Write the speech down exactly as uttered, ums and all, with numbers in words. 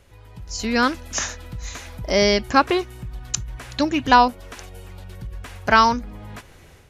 Cyan. äh, Purple. Dunkelblau. Braun.